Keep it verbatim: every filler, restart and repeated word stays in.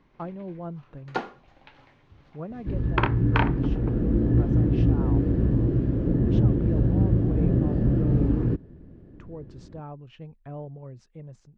I know one thing. When I get that information, as I shall, we shall be a long way off the road towards establishing Elmore's innocence.